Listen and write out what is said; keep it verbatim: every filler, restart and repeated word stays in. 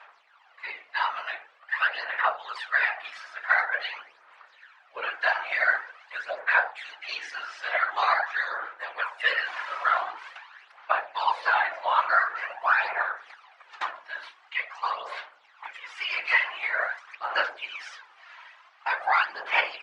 Okay, now I'm going to try to get a couple of scrap pieces of carpeting. What I've done here is I've cut two pieces that are larger that would fit into the room, but both sides longer and wider. Just get close. If you see again here on this piece, I've run the tape